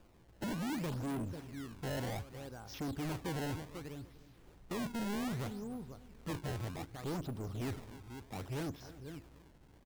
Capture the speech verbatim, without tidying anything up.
A vida dele era sempre uma cobrança. Entre uva, por causa bastante do risco, adiante.